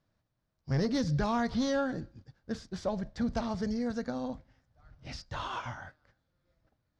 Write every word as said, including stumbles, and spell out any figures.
When it gets dark here, this is over two thousand years ago, it's dark.